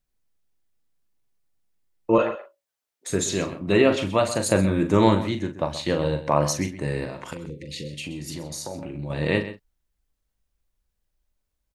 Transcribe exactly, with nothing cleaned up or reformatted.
Ouais, c'est sûr. D'ailleurs, tu vois, ça, ça me donne envie de partir euh, par la suite. Et après, on va partir en Tunisie ensemble, moi et elle.